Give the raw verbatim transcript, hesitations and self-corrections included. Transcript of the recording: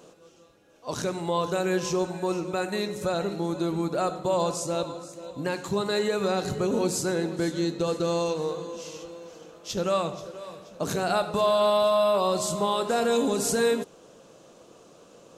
آخه مادرش ام البنین فرموده بود عباسم نکنه یه وقت به حسین بگی داداش. چرا؟ آخه عباس مادر حسین